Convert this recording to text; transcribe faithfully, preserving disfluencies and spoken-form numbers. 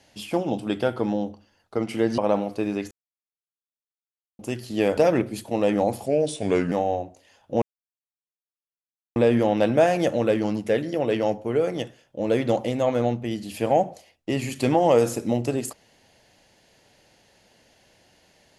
Dans tous les cas, comme, on- comme tu l'as dit, par la montée des extrêmités qui est table, puisqu'on l'a eu en France, on l'a eu en, on l'a eu en Allemagne, on l'a eu en Italie, on l'a eu en Pologne, on l'a eu dans énormément de pays différents. Et justement, euh, cette montée d'extrêmité